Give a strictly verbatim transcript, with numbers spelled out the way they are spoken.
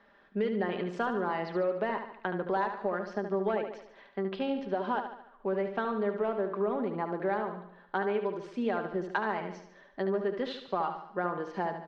Midnight and Sunrise rode back on the black horse and the white, and came to the hut, where they found their brother groaning on the ground, unable to see out of his eyes, and with a dishcloth round his head.